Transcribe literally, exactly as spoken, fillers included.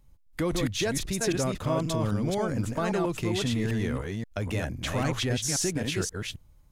Go to jets pizza dot com to learn more and find a location near you. Again, try Jet's signature